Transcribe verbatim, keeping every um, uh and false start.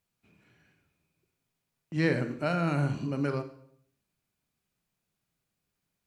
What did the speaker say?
Yeah, uh, Mamila.